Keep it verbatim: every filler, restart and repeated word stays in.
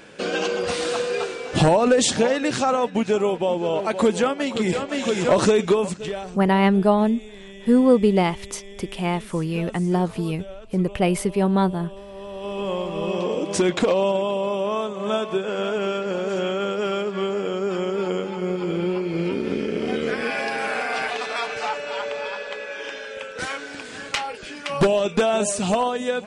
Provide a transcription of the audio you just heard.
حالش خیلی خراب بوده رو بابا. از کجا میگی؟ آخه گفت When I am gone, who will be left to care for you and love you in the place of your mother? تکان نده. با دستهای